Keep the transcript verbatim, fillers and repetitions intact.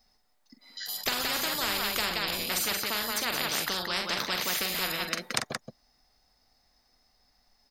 Daliad ymlaen i ganu nes i'r plant eraill glywed a chwerthin hefyd.